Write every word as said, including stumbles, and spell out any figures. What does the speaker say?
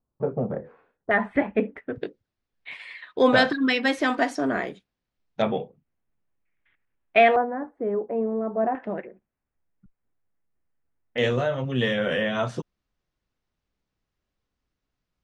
outra conversa. Tá certo. O meu Tá, também vai ser um personagem. tá bom. Ela nasceu em um laboratório. Ela é uma mulher, é a